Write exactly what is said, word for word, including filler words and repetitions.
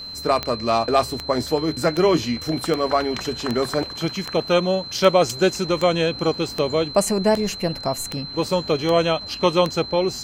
strata dla Lasów Państwowych zagrozi funkcjonowaniu przedsiębiorstwa. Przeciwko temu trzeba zdecydowanie protestować. Poseł Dariusz Piątkowski. Bo są to działania szkodzące Polsce.